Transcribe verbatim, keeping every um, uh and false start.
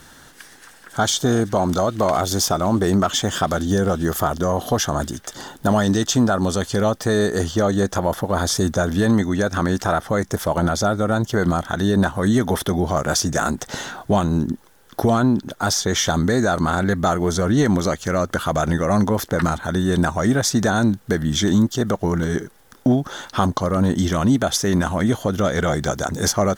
هشت بامداد با عرض سلام به این بخش خبری رادیو فردا خوش آمدید. نماینده چین در مذاکرات احیای توافق هسته‌ای در وین میگوید همه طرف‌ها اتفاق نظر دارند که به مرحله نهایی گفتگوها رسیدند. وان کوان عصر شنبه در محل برگزاری مذاکرات به خبرنگاران گفت به مرحله نهایی رسیدند، به ویژه اینکه به قول او همکاران ایرانی بسته نهایی خود را ارائه دادند. اظهارات